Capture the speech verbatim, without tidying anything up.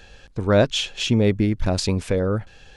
The wretch she may be passing fair,